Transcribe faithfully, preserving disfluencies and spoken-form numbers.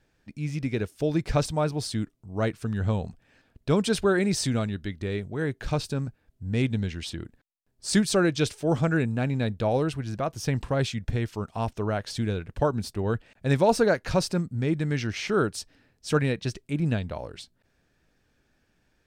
Easy to get a fully customizable suit right from your home. Don't just wear any suit on your big day. Wear a custom made-to-measure suit. Suits start at just four hundred ninety-nine dollars, which is about the same price you'd pay for an off-the-rack suit at a department store. And they've also got custom made-to-measure shirts starting at just eighty-nine dollars.